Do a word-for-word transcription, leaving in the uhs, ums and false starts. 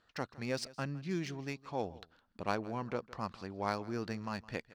struck me as unusually cold, but I warmed up promptly while wielding my pick.